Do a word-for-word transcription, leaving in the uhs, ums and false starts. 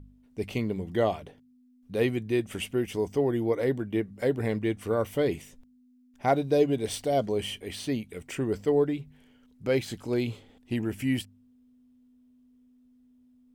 the kingdom of God. David did for spiritual authority what Abraham did for our faith. How did David establish a seat of true authority? Basically, he refused